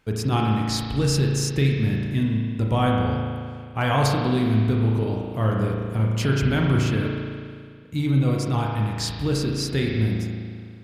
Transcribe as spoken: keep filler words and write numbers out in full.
It's not an explicit statement in the Bible. I also believe in biblical, or the uh, church membership, even though it's not an explicit statement